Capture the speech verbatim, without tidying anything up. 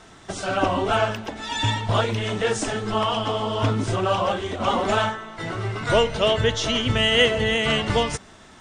volta به چیمن